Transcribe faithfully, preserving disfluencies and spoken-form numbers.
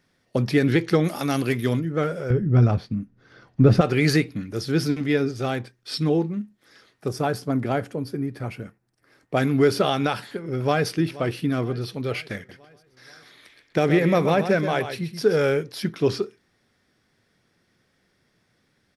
und die Entwicklung anderen Regionen über, äh, überlassen. Und das hat Risiken. Das wissen wir seit Snowden. Das heißt, man greift uns in die Tasche. Bei den U S A nachweislich, bei China wird es unterstellt. Da wir immer weiter im I T-Zyklus